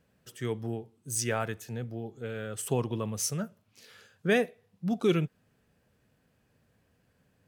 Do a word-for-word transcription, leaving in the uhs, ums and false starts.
tutuyor bu ziyaretini, bu e, sorgulamasını. Ve bu görüntü